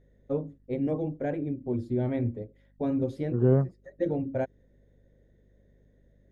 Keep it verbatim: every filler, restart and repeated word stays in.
es no comprar impulsivamente. Cuando sientes Ok. necesidad de comprar